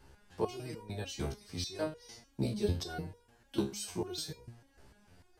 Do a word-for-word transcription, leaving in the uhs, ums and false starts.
Posa d'il·luminació artificial mitjançant tubs fluorescents.